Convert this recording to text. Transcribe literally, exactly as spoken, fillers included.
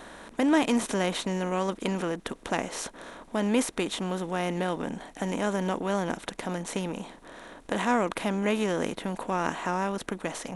When my installation in the role of invalid took place, one Miss Beecham was away in Melbourne, and the other not well enough to come and see me, but Harold came regularly to inquire how I was progressing.